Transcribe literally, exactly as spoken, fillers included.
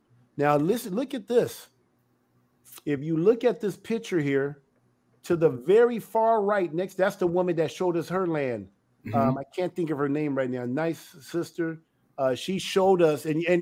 Now, listen, look at this. If you look at this picture here, to the very far right, next, that's the woman that showed us her land. Mm-hmm. Um, I can't think of her name right now. Nice sister. Uh, she showed us, and, and